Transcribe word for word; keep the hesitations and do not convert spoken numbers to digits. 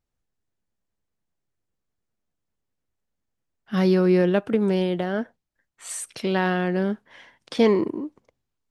Ay, obvio, la primera. S- Claro. ¿Quién?